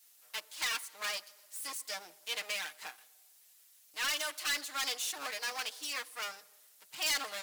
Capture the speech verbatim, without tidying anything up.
a caste-like system in America. Now I know time's running short and I want to hear from the panelists.